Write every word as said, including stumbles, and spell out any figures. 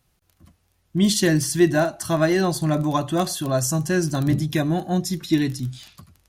Michel Sveda travaillait dans son laboratoire sur la synthèse d'un médicament antipyrétique.